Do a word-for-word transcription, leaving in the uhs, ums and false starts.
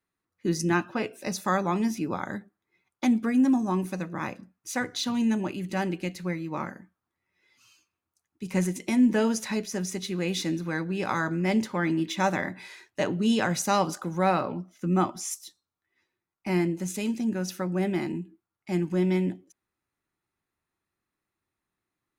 who's not quite as far along as you are, and bring them along for the ride. Start showing them what you've done to get to where you are. Because it's in those types of situations where we are mentoring each other that we ourselves grow the most. And the same thing goes for women and women